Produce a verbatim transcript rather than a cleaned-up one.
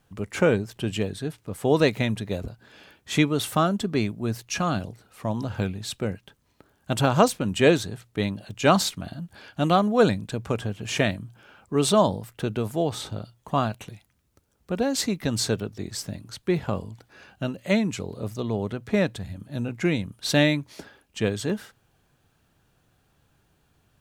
betrothed to Joseph, before they came together, she was found to be with child from the Holy Spirit. And her husband Joseph, being a just man and unwilling to put her to shame, resolved to divorce her quietly. But as he considered these things, behold, an angel of the Lord appeared to him in a dream, saying, Joseph,